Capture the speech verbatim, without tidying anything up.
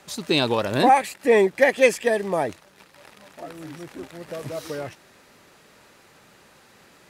Isso tem agora, né? Acho que tem. O que é que eles querem mais?